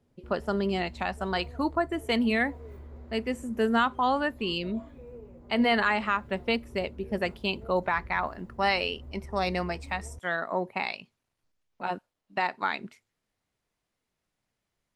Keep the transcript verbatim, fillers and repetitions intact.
put something in a chest. I'm like, who put this in here? Like, this is, does not follow the theme. And then I have to fix it because I can't go back out and play until I know my chests are okay. Well, that rhymed.